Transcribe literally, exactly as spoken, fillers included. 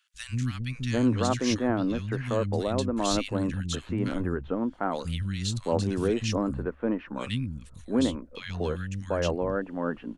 Then dropping down, then dropping down Mister Sharp allowed the monoplane to proceed under its own power while he raced on to the finish mark, winning, of course, by a large margin.